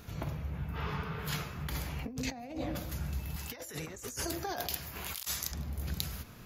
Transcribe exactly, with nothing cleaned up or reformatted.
Okay. Yes, it is. It's hooked up.